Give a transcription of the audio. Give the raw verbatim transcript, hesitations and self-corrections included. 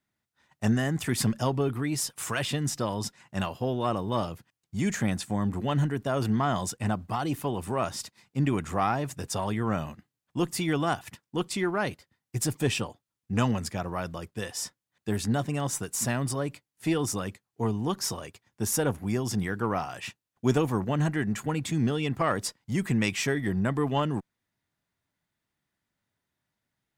And then, through some elbow grease, fresh installs, and a whole lot of love, you transformed one hundred thousand miles and a body full of rust into a drive that's all your own. Look to your left. Look to your right. It's official. No one's got a ride like this. There's nothing else that sounds like, feels like, or looks like the set of wheels in your garage. With over one hundred twenty-two million parts, you can make sure your number one